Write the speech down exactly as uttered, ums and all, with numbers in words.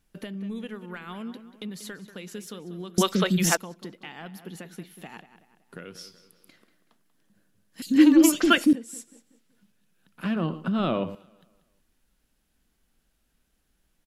but then move it around in a certain places so it looks, looks like you have sculpted abs, but it's actually fat. Gross. It looks like this. I don't. Oh.